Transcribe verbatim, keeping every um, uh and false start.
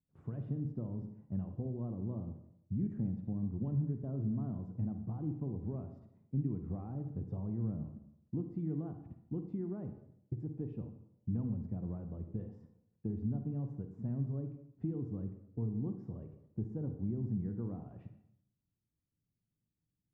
fresh installs, and a whole lot of love, you transformed one hundred thousand miles and a body full of rust into a drive that's all your own. Look to your left. Look to your right. It's official. No one's got a ride like this. There's nothing else that sounds like, feels like, or looks like the set of wheels in your garage.